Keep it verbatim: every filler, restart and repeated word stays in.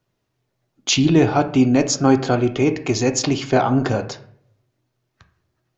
Chile hat die Netzneutralität gesetzlich verankert.